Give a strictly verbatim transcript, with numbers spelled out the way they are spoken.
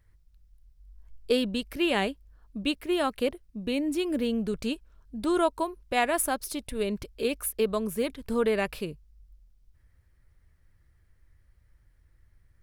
এই বিক্রিয়ায় বিক্রিয়কের benzene ring দুটি দুরকম প্যারা সাবস্টিটুয়েন্ট এক্স এবং জেড ধরে রাখে।